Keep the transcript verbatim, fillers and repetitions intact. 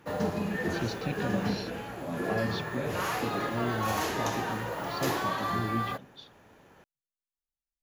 This techniques are spread to the area of tropical, subtropical regions.